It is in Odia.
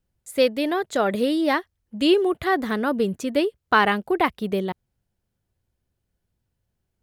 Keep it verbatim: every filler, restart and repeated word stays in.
ସେଦିନ ଚଢ଼େଇଆ ଦି'ମୁଠା ଧାନ ବିଞ୍ଚିଦେଇ ପାରାଙ୍କୁ ଡାକିଦେଲା ।